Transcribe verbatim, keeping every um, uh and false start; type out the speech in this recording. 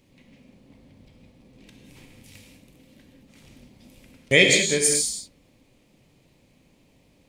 Welche des